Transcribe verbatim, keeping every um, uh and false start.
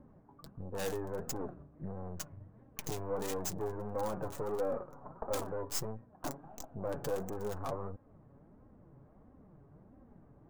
that is a two. Mm, don't worry, this is not a full uh, unboxing, but uh, this is how